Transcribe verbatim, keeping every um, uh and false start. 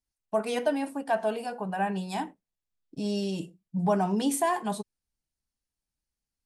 porque yo también fui católica cuando era niña y, bueno, misa, nosotros